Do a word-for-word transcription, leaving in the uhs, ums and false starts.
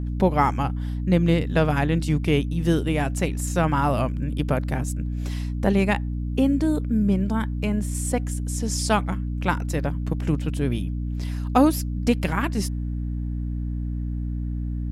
programmer, nemlig Love Island U K. I ved det, jeg har talt så meget om den i podcasten. Der ligger intet mindre end seks sæsoner klar til dig på Pluto T V. Og husk, det er gratis.